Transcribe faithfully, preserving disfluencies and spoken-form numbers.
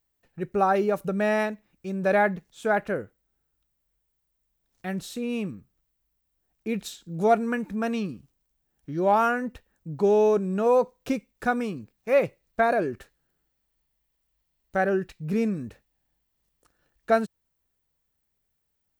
Reply of the man in the red sweater. And Sim, it's government money. You aren't go no kick coming. Hey, Parrot. Parrot grinned. Cons